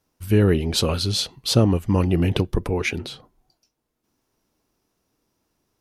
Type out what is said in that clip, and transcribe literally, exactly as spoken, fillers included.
varying sizes, some of monumental proportions.